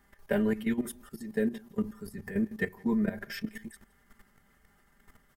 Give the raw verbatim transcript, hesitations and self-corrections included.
Dann Regierungspräsident und Präsident der kurmärkischen Kriegsmarine.